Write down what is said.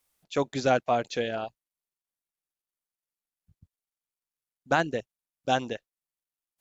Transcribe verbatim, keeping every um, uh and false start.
Çok güzel parça ya. Ben de. Ben de.